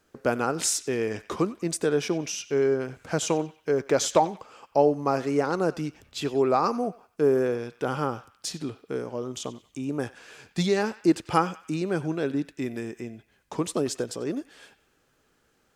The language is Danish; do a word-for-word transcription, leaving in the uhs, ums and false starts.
Bernals øh, kundinstallationsperson øh, Gaston og Mariana Di Girolamo, øh, der har titelrollen øh, som Emma. De er et par. Emma, hun er lidt en, en kunstnerisk danserinde,